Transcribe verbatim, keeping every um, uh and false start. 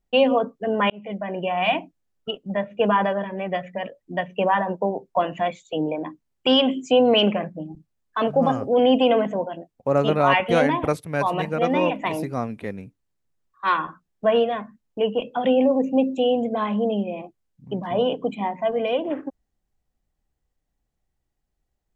ये हो माइंडसेट बन गया है कि दस के बाद अगर हमने दस कर दस के बाद हमको कौन सा स्ट्रीम लेना, तीन स्ट्रीम मेन करती हैं, हमको बस हाँ, उन्हीं तीनों में से वो करना और है, अगर एक आर्ट आपका लेना है, इंटरेस्ट मैच नहीं कॉमर्स कर रहा लेना तो है या आप किसी साइंस। काम के नहीं। हाँ वही ना। लेकिन और ये लोग इसमें चेंज ला ही नहीं रहे हैं कि तो भाई कुछ ऐसा भी ले जिसमें